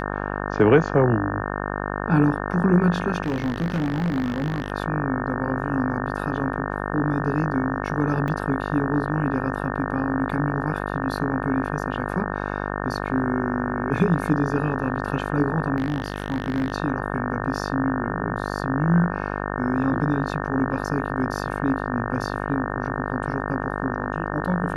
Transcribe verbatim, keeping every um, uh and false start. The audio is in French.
C'est vrai ça ou... Alors pour le match-là, je te rejoins totalement. On a vraiment l'impression euh, d'avoir vu un arbitrage un peu pro-Madrid, euh, où tu vois l'arbitre qui, heureusement, il est rattrapé par euh, le camion V A R qui lui sauve un peu les fesses à chaque fois. Parce que euh, il fait des erreurs d'arbitrage flagrantes à un moment en sifflant un penalty alors que Mbappé simule. euh, simule. Euh, Il y a un penalty pour le Barça qui doit être sifflé, qui n'est pas sifflé, donc je comprends toujours pas pourquoi aujourd'hui. En tant que